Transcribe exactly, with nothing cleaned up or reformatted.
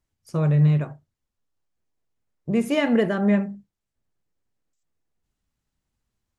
sobre enero. Diciembre también.